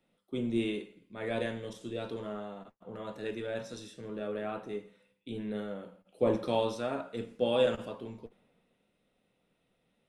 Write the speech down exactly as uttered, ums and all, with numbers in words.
quindi magari hanno studiato una, una materia diversa, si sono laureati in eh, qualcosa e poi hanno fatto un corso